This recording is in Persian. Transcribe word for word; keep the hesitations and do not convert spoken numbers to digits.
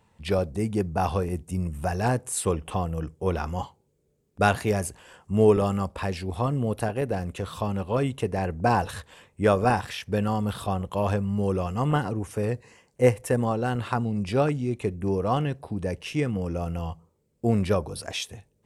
جاده بهاءالدین ولد سلطان العلما. برخی از مولانا پژوهان معتقدند که خانقاهی که در بلخ یا وخش به نام خانقاه مولانا معروفه احتمالاً همون جاییه که دوران کودکی مولانا اونجا گذشته.